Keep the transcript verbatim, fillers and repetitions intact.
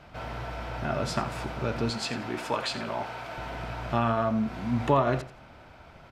No, that's not, that doesn't seem to be flexing at all. Um, but